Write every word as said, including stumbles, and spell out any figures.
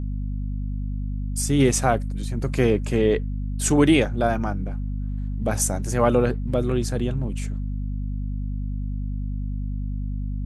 Sí, exacto. Yo siento que, que subiría la demanda bastante, se valora- valorizarían mucho.